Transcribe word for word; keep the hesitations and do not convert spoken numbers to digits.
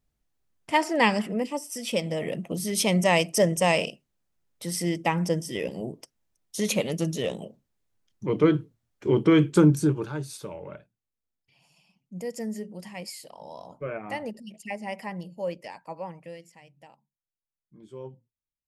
他是哪个？因为他是之前的人，不是现在正在就是当政治人物的，之前的政治人物。我对我对政治不太熟哎、欸。你对政治不太熟哦。对啊。但你可以猜猜看，你会的啊，搞不好你就会猜到。你说